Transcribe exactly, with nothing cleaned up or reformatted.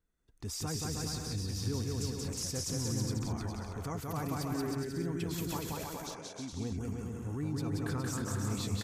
Decisiveness and resilience that sets Marines apart. With our fighting spirit, we don't just fight, we win. Marines are the constant nation.